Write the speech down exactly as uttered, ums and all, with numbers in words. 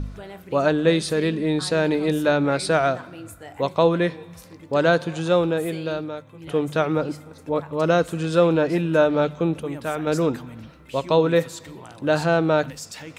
وأن ليس للإنسان إلا ما سعى، وقوله ولا تجزون إلا ما كنتم تعمل ولا تجزون إلا ما كنتم تعملون، وقوله لها ما